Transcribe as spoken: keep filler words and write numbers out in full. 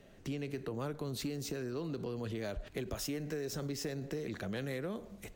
tiene que tomar conciencia de dónde podemos llegar. El paciente de San Vicente, el camionero,